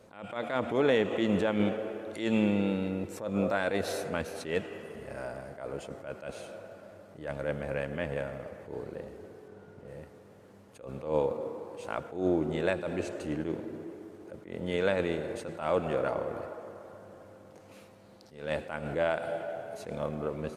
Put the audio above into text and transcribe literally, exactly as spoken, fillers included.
Apakah boleh pinjam inventaris masjid? Ya, kalau sebatas yang remeh-remeh ya boleh. Ya. Contoh sapu nyileh tapi sedilu, tapi nyileh di setahun ya ora oleh. Nyileh tangga sing ngombe